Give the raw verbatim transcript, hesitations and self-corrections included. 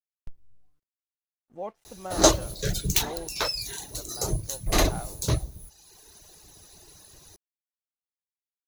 What's the matter? No steps in the mouth of the house.